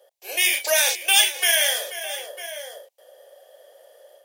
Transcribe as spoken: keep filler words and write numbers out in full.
Knee Brass Nightmare!